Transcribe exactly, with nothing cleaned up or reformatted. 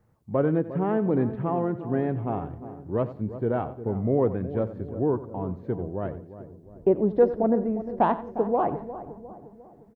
But in a time when intolerance ran high, Rustin stood out for more than just his work on civil rights. It was just one of these facts of life.